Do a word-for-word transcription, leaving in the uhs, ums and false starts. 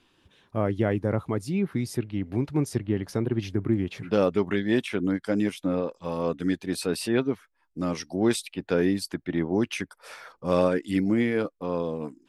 А, Я Айдар Ахмадиев и Сергей Бунтман. Сергей Александрович, добрый вечер. Да, добрый вечер. Ну и, конечно, а, Дмитрий Соседов, наш гость, китаист и переводчик. А, И мы а,